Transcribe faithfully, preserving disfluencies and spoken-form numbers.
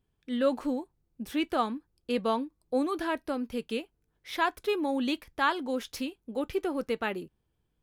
লঘু, ধৃতম এবং অনুধার্তম থেকে সাতটি মৌলিক তালগোষ্ঠী গঠিত হতে পারে।